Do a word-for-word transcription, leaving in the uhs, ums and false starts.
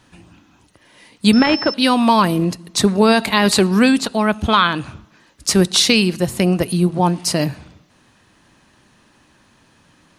You make up your mind to work out a route or a plan to achieve the thing that you want to.